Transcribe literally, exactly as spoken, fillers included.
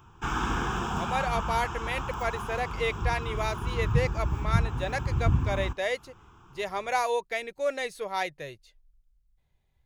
हमर अपार्टमेंट परिसरक एकटा निवासी एतेक अपमानजनक गप करैत अछि जे हमरा ओ कनिको नहि सोहाइत अछि।